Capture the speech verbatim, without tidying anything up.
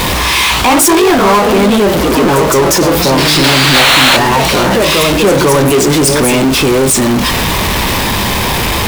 Anthony will walk in, he'll, you know, go to the function and he'll come back, or he'll go and visit his grandkids, and